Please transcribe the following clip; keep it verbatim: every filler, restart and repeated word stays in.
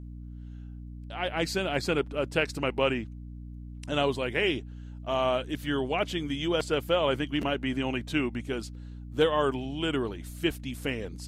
I, I sent I sent a, a text to my buddy, and I was like, hey, uh, if you're watching the U S F L, I think we might be the only two, because there are literally fifty fans